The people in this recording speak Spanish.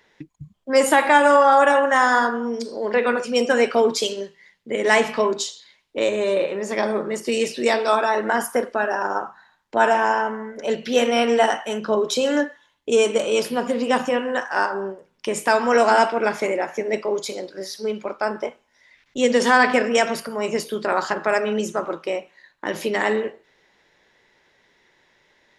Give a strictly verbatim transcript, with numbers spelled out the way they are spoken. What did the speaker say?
Me he sacado ahora una, un reconocimiento de coaching, de life coach. Eh, me, he sacado, me estoy estudiando ahora el máster para, para um, el P N L en coaching. Y de, es una certificación um, que está homologada por la Federación de Coaching, entonces es muy importante. Y entonces ahora querría, pues como dices tú, trabajar para mí misma porque al final